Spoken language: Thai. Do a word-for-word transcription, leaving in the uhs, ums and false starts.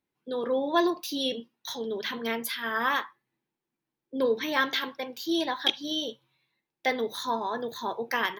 หนูรู้ว่าลูกทีมของหนูทำงานช้าหนูพยายามทำเต็มที่แล้วค่ะพี่แต่หนูขอหนูขอโอกาส